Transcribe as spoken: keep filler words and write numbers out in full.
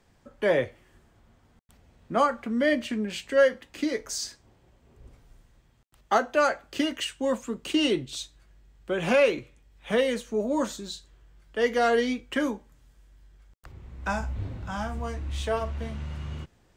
birthday. Not to mention the striped kicks. I thought kicks were for kids, but hey, hay is for horses. They gotta eat too. I I went shopping